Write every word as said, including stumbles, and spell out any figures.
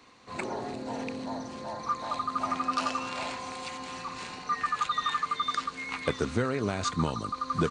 At the very last moment, the